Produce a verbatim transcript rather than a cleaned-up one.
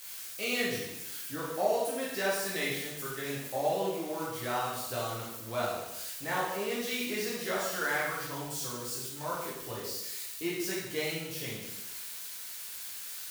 Angie, your ultimate destination for getting all your jobs done well. Now, Angie isn't just your average home services marketplace. It's a game changer.